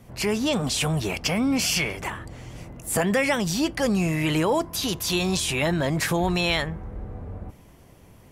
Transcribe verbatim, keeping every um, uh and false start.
这英雄也真是的，怎的让一个女流替天玄门出面？